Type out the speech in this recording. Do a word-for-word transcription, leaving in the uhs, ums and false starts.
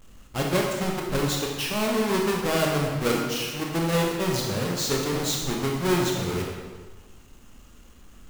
I got through the post a charming little diamond brooch with the name Esme set in a sprig of rosemary.